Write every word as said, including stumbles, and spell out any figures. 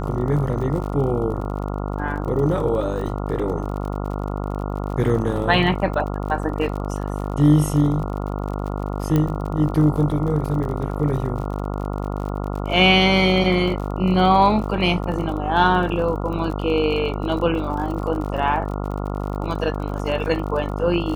con mi mejor amigo por, ah. por una bobada ahí, pero, pero nada. Vainas que pasan, pasan qué cosas. Sí, sí, sí. ¿Y tú con tus mejores amigos del colegio? Eh, no, con ellas casi no me hablo, como que nos volvimos a encontrar, como tratando de hacer el reencuentro y